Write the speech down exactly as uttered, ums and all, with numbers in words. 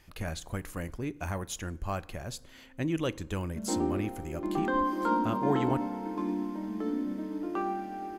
Cast, quite frankly, a Howard Stern podcast, and you'd like to donate some money for the upkeep, uh, or you want